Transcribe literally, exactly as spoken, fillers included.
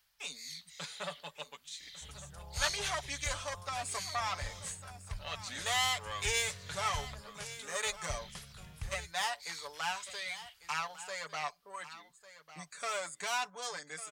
Oh, Jesus. Let me help you get hooked on some phonics. Oh, Jesus. Let bro. it go. Let it go. And that is the last thing I will say about Gorgeous. Because God willing, this